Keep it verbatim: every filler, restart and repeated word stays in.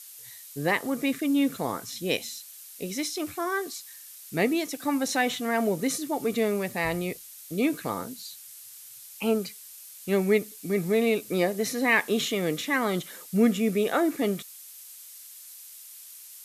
That would be for new clients, yes. Existing clients, maybe it's a conversation around, well, this is what we're doing with our new new clients. And, you know, we'd, we'd really, you know, this is our issue and challenge. Would you be open